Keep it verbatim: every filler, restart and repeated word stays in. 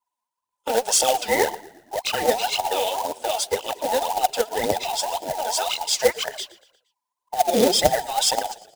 Structures.